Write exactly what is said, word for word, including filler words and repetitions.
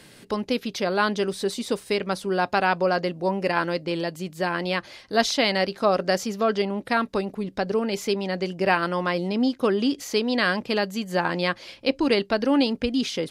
Il pontefice all'Angelus si sofferma sulla parabola del buon grano e della zizzania. La scena, ricorda, si svolge in un campo in cui il padrone semina del grano, ma il nemico lì semina anche la zizzania. Eppure il padrone impedisce